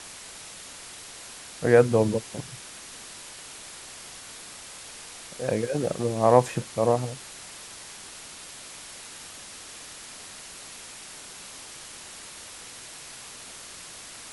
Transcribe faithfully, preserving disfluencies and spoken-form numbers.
بجد والله. يا جدع ما اعرفش بصراحة.